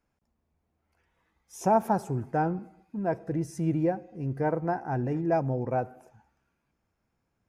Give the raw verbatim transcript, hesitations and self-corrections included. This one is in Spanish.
Safa Sultan, una actriz siria, encarna a Leila Mourad.